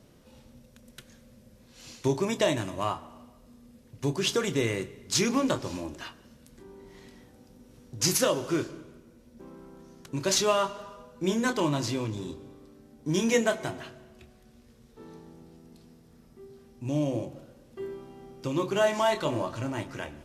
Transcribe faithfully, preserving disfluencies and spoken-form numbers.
僕みたいなのは僕一人で十分だと思うんだ。実は僕昔はみんなと同じように人間だったんだ。もうどのくらい前かもわからないくらい